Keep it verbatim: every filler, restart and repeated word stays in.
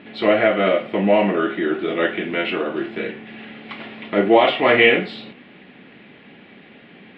So I have a thermometer here that I can measure everything. I've washed my hands.